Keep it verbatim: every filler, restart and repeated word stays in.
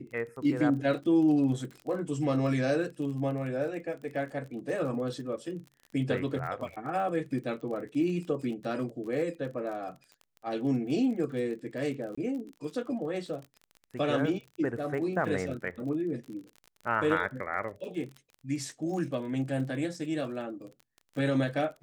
eso y queda... pintar tus, bueno, tus manualidades, tus manualidades de, de carpintero, vamos a decirlo así. Pintar sí, tu claro. para aves, pintar tu barquito, pintar un juguete para algún niño que te caiga bien, cosas como esa. Sí, para mí está muy interesante, está muy divertido. Ajá, pero, claro. Oye, discúlpame, me encantaría seguir hablando, pero me acá